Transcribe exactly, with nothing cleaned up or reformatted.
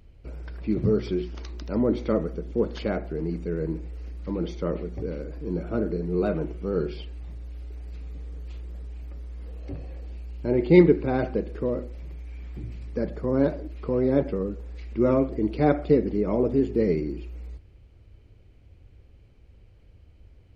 A few verses. I'm going to start with the fourth chapter in Ether, and I'm going to start with uh, in the one hundred eleventh verse. And it came to pass that Cor- that Cor- Coriantor dwelt in captivity all of his days,